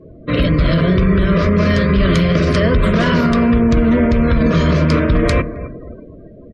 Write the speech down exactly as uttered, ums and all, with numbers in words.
You never know when you'll hit the ground.